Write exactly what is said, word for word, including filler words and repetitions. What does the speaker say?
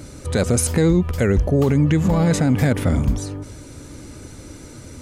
stethoscope, a recording device and headphones.